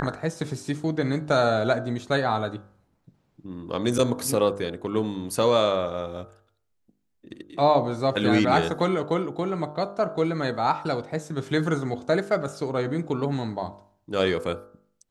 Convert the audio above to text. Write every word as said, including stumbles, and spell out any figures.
ما تحس في السي فود ان انت لا دي مش لايقه على دي. مم. عاملين زي المكسرات يعني كلهم سوا. اه بالظبط، يعني حلوين بالعكس، يعني. كل كل كل ما تكتر كل ما يبقى احلى، وتحس بفليفرز مختلفه بس قريبين كلهم من بعض. ايوه فاهم.